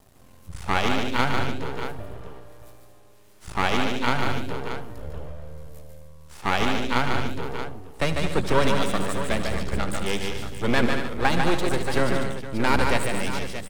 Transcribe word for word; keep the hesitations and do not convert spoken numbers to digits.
Fai anto, fai anto, fai anto. Thank you for joining us on this adventure in pronunciation. Remember, language is a journey, not a destination.